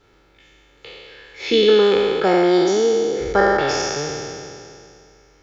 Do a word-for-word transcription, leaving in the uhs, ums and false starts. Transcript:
фильмы комедии в подписке